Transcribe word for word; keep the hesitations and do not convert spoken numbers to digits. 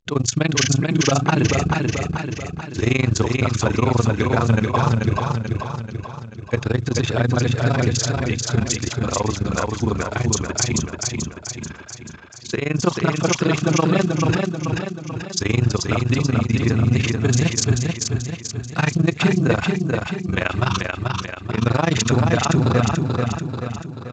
uns Menschen überall, überall, überall, überall Sehnsucht nach verloren gegangen. Er drehte sich einmal gleichzeitig künstlich von außen und Natur mit einzubeziehen. Sehnsucht nach verstrichenen Momenten, Momenten, Momenten, Momenten. Sehnsucht nach Dingen, die wir nicht besitzen. Eigene Kinder, Kinder, mehr Macht, mehr Macht, im Reichtum der andere, andere, andere.